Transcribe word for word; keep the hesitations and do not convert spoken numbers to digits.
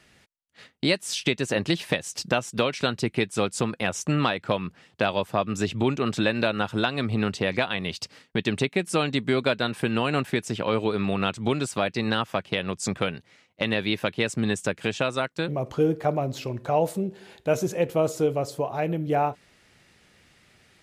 Jetzt steht es endlich fest. Das Deutschlandticket soll zum ersten Mai kommen. Darauf haben sich Bund und Länder nach langem Hin und Her geeinigt. Mit dem Ticket sollen die Bürger dann für neunundvierzig Euro im Monat bundesweit den Nahverkehr nutzen können. N R W-Verkehrsminister Krischer sagte: Im April kann man es schon kaufen. Das ist etwas, was vor einem Jahr